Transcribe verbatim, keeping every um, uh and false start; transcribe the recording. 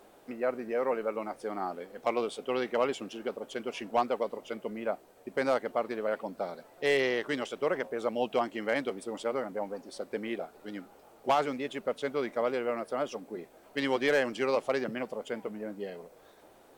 miliardi di euro a livello nazionale, e parlo del settore dei cavalli, sono circa trecentocinquanta quattrocento mila, dipende da che parte li vai a contare, e quindi è un settore che pesa molto anche in Veneto, visto considerato che ne abbiamo ventisettemila, quindi quasi un dieci per cento dei cavalli a livello nazionale sono qui, quindi vuol dire un giro d'affari di almeno trecento milioni di euro.